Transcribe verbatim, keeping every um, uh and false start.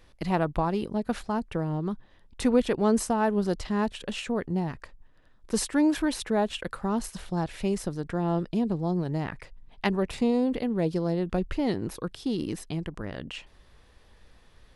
It had a body like a flat drum, to which at one side was attached a short neck. The strings were stretched across the flat face of the drum and along the neck, and were tuned and regulated by pins or keys and a bridge.